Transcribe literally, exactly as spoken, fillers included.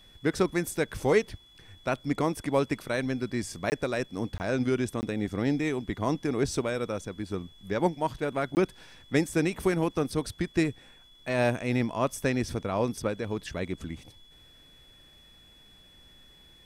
Wie gesagt, wenn es dir gefällt, würde mich ganz gewaltig freuen, wenn du das weiterleiten und teilen würdest an deine Freunde und Bekannte und alles so weiter, dass ein bisschen Werbung gemacht wird, war gut. Wenn es dir nicht gefallen hat, dann sag's bitte äh, einem Arzt deines Vertrauens, weil der hat Schweigepflicht.